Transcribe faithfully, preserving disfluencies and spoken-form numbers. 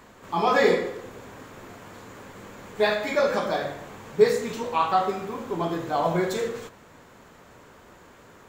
আমাদের প্র্যাকটিক্যাল খাতায় বেশ কিছু আঁকা কিন্তু তোমাদের দেওয়া হয়েছে।